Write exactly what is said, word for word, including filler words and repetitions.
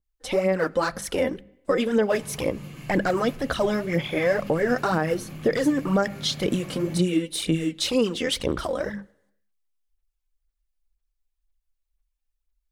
tan or black skin, or even their white skin. And unlike the color of your hair or your eyes, there isn't much that you can do to change your skin color.